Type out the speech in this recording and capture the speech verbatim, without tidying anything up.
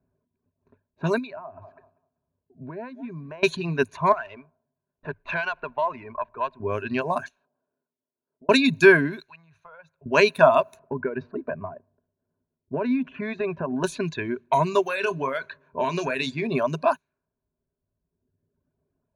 So let me ask, where are you making the time to turn up the volume of God's word in your life? What do you do when you first wake up or go to sleep at night? What are you choosing to listen to on the way to work or on the way to uni on the bus?